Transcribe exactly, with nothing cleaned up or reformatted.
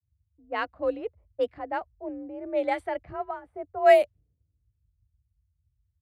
या खोलीत एखादा उंदीर मेल्यासारखा वास येतोय.